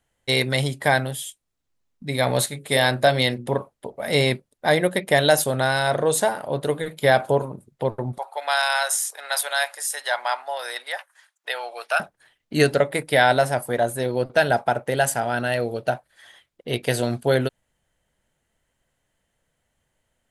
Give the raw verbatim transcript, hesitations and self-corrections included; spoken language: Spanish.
eh, mexicanos, digamos que quedan también por, por- eh, hay uno que queda en la zona rosa, otro que queda por, por un poco más, en una zona que se llama Modelia de Bogotá, y otro que queda a las afueras de Bogotá, en la parte de la sabana de Bogotá, eh, que son pueblos.